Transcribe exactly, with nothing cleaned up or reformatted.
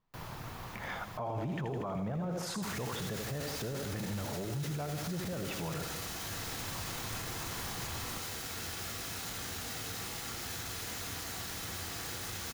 Auch Vito war mehrmals Zuflucht der Päpste, wenn in Rom die Lage zu gefährlich wurde.